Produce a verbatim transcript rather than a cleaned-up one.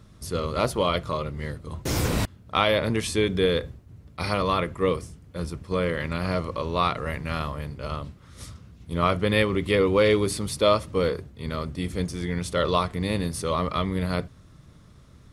So that's why I call it a miracle. I understood that I had a lot of growth as a player, and I have a lot right now. And, um, you know, I've been able to get away with some stuff, but, you know, defenses are going to start locking in, and so I'm, I'm going to have